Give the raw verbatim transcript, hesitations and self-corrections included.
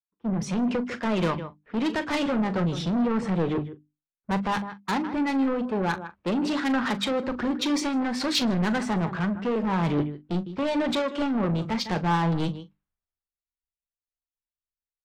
の選曲回路、フィルタ回路などに信用される。また、アンテナにおいては、電磁波の波長と空中線の素子の長さの関係がある一定の条件を満たした場合に、